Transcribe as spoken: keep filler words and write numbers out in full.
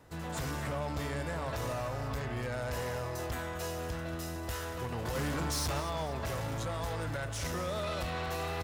Some call me an outlaw, maybe I am. When the wailing song comes on in that truck,